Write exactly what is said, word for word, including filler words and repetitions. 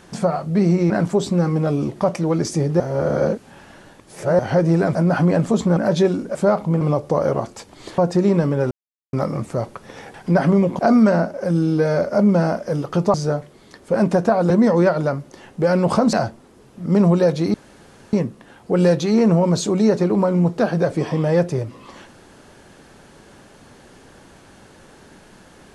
ندفع به أنفسنا من القتل والاستهداف، فهذه أن نحمي أنفسنا من أجل إنفاق من من الطائرات، قاتلين من الإنفاق نحمي. أما أما القطاع غزة فأنت تعلم، جميع يعلم بأنه خمسة منه لاجئين، واللاجئين هو مسؤولية الأمم المتحدة في حمايتهم.